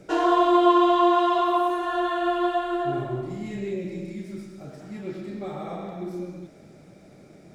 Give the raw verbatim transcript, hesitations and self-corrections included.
Diejenigen, die dieses als ihre Stimme haben müssen,